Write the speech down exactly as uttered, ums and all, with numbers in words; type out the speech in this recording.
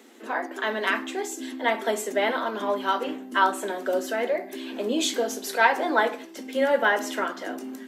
Park. I'm an actress, and I play Savannah on Holly Hobby, Allison on Ghost Rider, and you should go subscribe and like to Pinoy Vibes Toronto.